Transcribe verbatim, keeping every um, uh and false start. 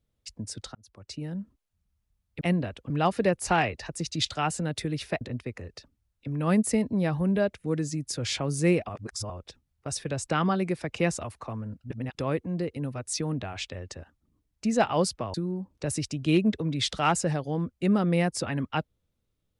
zu transportieren, ändert. Im Laufe der Zeit hat sich die Straße natürlich entwickelt. Im neunzehnten Jahrhundert wurde sie zur Chaussee ausgebaut, was für das damalige Verkehrsaufkommen eine bedeutende Innovation darstellte. Dieser Ausbau, dass sich die Gegend um die Straße herum immer mehr zu einem